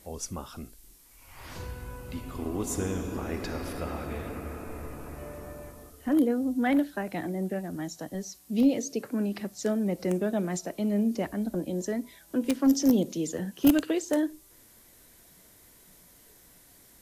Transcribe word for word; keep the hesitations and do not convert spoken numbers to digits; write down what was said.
ausmachen. Die große Weiterfrage. Hallo, meine Frage an den Bürgermeister ist, wie ist die Kommunikation mit den BürgermeisterInnen der anderen Inseln und wie funktioniert diese? Liebe Grüße!